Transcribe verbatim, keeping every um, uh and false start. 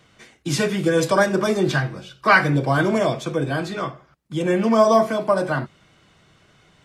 Y se fica en el torrent de país en xancles. Clar que hem de posar números, la perdran si no. I en el número dos fer un pal de trampa.